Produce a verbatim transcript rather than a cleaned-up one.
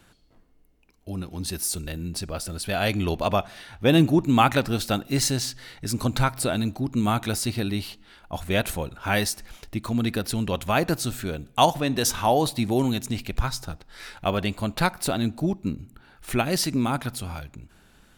ohne uns jetzt zu nennen, Sebastian, das wäre Eigenlob, aber wenn du einen guten Makler triffst, dann ist es, ist ein Kontakt zu einem guten Makler sicherlich auch wertvoll. Heißt, die Kommunikation dort weiterzuführen, auch wenn das Haus, die Wohnung jetzt nicht gepasst hat, aber den Kontakt zu einem guten, fleißigen Makler zu halten,